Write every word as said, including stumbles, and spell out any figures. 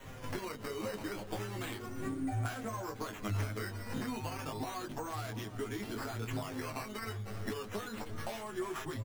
Good delicious meal. As our refreshment vendor, you'll find a large variety of goodies to satisfy your hunger, your thirst, or your sweet